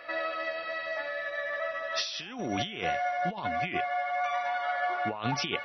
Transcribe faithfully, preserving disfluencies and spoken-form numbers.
十五夜望月，王建。